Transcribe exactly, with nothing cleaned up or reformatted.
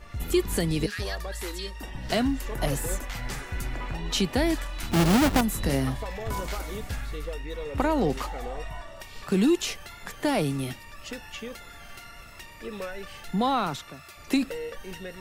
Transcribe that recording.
Птица невеста. эм эс. Читает Ирина Панская. Пролог. Ключ к тайне. Машка, ты...